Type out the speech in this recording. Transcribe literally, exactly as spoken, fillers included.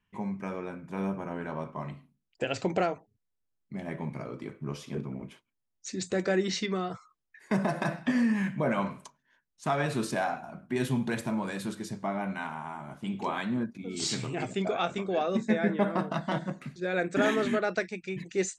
he comprado la entrada para ver a Bad Bunny. ¿Te la has comprado? Me la he comprado, tío. Lo siento mucho. Sí, está carísima. Bueno, ¿sabes? O sea, pides un préstamo de esos que se pagan a cinco años y se te Sí, a olvida, cinco, a ¿sabes? cinco o a doce años, ¿no? O sea, la entrada más barata que, que, que es